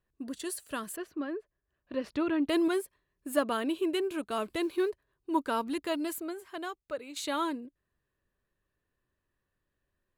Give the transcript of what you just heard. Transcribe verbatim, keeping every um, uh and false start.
بہٕ چھس فرانسس منٛز ریسٹورینٹن منٛز زبانہ ہٕنٛدین رکاوٹن ہنٛد مقابلہٕ کرنس منٛز ہناہ پریشان۔